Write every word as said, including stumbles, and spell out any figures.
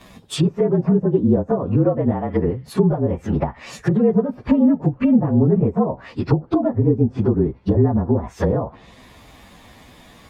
지 세븐 참석에 이어서 유럽의 나라들을 순방을 했습니다. 그 중에서도 스페인은 국빈 방문을 해서 이 독도가 그려진 지도를 열람하고 왔어요.